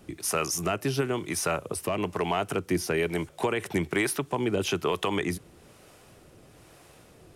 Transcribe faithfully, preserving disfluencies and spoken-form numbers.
sa znatiželjom i sa stvarno promatrati sa jednim korektnim pristupom i da će o tome iz...